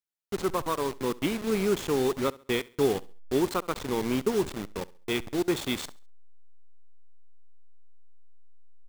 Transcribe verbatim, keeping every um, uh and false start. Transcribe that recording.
バファローズのリーグ優勝を祝って今日大阪市の御堂筋と神戸市